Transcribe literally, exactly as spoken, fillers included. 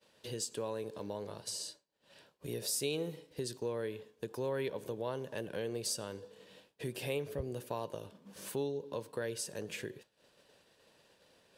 his dwelling among us. We have seen his glory, the glory of the one and only Son, who came from the Father, full of grace and truth.